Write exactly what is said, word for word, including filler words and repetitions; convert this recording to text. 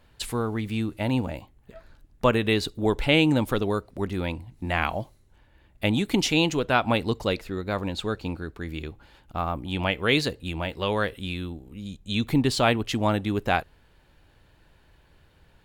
for a review anyway. Yeah. But it is, we're paying them for the work we're doing now. And you can change what that might look like through a governance working group review. Um, you might raise it, you might lower it, you you can decide what you want to do with that.